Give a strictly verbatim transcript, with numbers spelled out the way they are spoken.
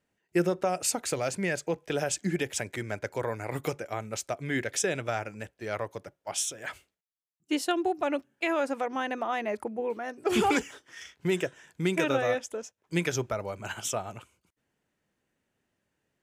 Ja tota, saksalaismies otti lähes yhdeksänkymmentä koronarokoteannosta myydäkseen väärennettyjä rokotepasseja. Siis se on pumpannut kehoissa varmaan enemmän aineita kuin bulmentua. minkä, minkä, tota, minkä supervoiman hän saanut?